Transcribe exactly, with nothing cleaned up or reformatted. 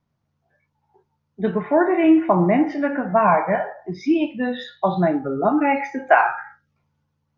De bevordering van menselijke waarden zie ik dus als mijn belangrijkste taak.